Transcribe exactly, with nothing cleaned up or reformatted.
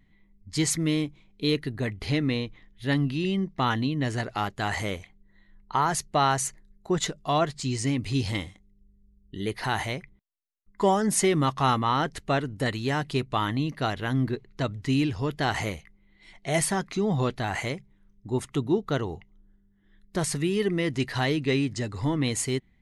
जिसमें एक गड्ढे में रंगीन पानी नज़र आता है। आसपास कुछ और चीज़ें भी हैं। लिखा है, कौन से मकामात पर दरिया के पानी का रंग तब्दील होता है? ऐसा क्यों होता है? गुफ्तगू करो। तस्वीर में दिखाई गई जगहों में से